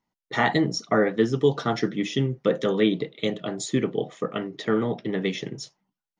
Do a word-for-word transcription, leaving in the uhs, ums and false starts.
Patents are a visible contribution but delayed and unsuitable for internal innovations.